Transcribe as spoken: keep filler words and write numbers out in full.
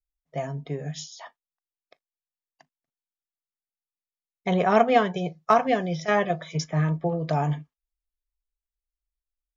teidän työssä. Eli arvioinnin säädöksistähän puhutaan